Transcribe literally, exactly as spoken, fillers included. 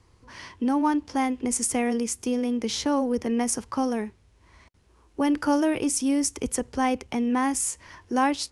No one plant necessarily stealing the show with a mess of color. When color is used, it's applied en masse, large